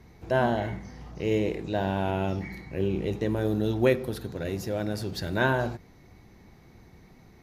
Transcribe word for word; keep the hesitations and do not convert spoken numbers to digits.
eh, la, el, el tema de unos huecos que por ahí se van a subsanar.